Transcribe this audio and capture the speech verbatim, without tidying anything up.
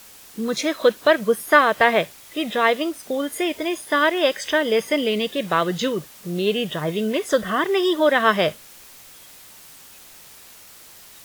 मुझे खुद पर गुस्सा आता है कि ड्राइविंग स्कूल से इतने सारे एक्स्ट्रा लेसन लेने के बावजूद मेरी ड्राइविंग में सुधार नहीं हो रहा है।